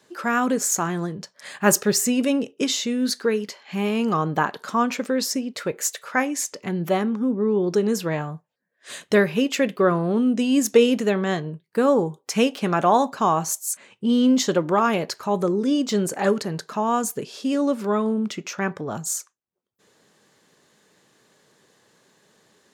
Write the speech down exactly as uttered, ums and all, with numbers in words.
crowd is silent, as perceiving issues great hang on that controversy twixt Christ and them who ruled in Israel. Their hatred grown, these bade their men, Go, take him at all costs, e'en should a riot call the legions out and cause the heel of Rome to trample us.